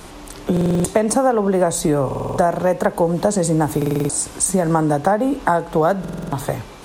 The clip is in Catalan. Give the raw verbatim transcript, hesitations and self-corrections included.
La dispensa de l'obligació de retre comptes és ineficaç si el mandatari ha actuat de bona fe.